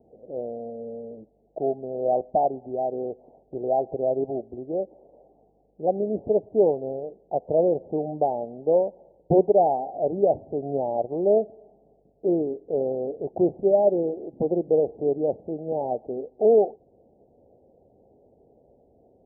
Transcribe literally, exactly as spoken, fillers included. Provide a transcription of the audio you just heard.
eh, come al pari di aree, delle altre aree pubbliche, l'amministrazione attraverso un bando potrà riassegnarle e, eh, e queste aree potrebbero essere riassegnate o